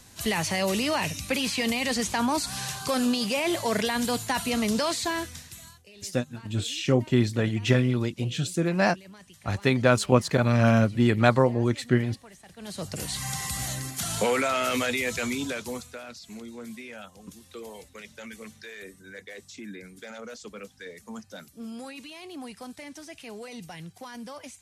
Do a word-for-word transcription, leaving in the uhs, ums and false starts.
Plaza de Bolívar. Prisioneros, estamos con Miguel Orlando Tapia Mendoza. That just showcase that you're genuinely interested in that. I think that's what's gonna be a memorable experience. Por estar con nosotros. Hola María Camila, ¿cómo estás? Muy buen día, un gusto conectarme con ustedes desde acá de Chile. Un gran abrazo para ustedes, ¿cómo están? Muy bien y muy contentos de que vuelvan. ¿Cuándo